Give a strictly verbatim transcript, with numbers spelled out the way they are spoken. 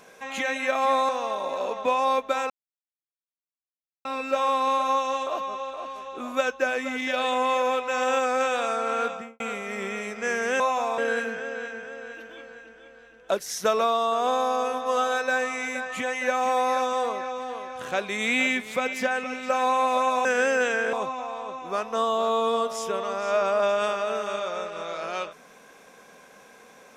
که یا باب الله و دیان دین السلام علیک یا خلیفة الله و ناصر